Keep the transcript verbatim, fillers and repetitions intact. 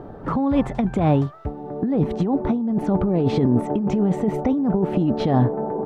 Call it a day. Lift your payments operations into a sustainable future.